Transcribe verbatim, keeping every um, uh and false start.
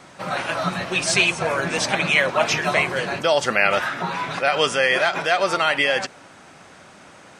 we see for this coming year? What's your favorite? The Ultra Mammoth. That was a that that was an idea.